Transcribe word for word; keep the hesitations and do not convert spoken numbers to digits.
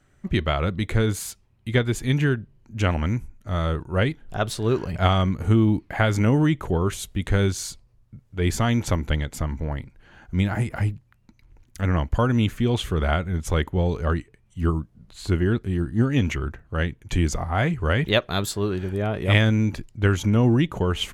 grumpy about it because you got this injured gentleman, uh, right? Absolutely. Um, who has no recourse because they signed something at some point. I mean, I, I, I don't know. Part of me feels for that, and it's like, well, are you, you're severely, you're, you're injured, right? To his eye, right? Yep, absolutely to the eye. Yep. And there's no recourse